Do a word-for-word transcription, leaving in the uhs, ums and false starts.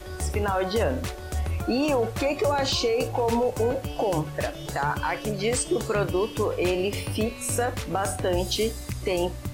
esse final de ano. E o que que eu achei como um contra, tá? Aqui diz que o produto ele fixa bastante tempo